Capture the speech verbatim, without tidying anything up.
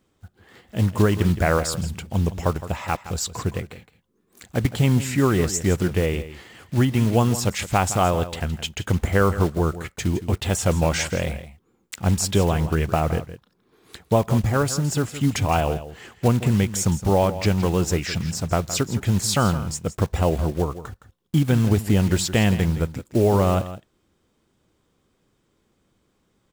and great embarrassment on the part of the hapless critic. I became furious the other day, reading one such facile attempt to compare her work to Ottessa Moshfegh. I'm still angry about it. While comparisons are futile, one can make some broad generalizations about certain concerns that propel her work, even with the understanding that the aura